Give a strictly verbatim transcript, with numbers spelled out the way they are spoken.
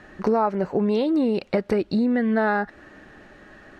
главных умений — это именно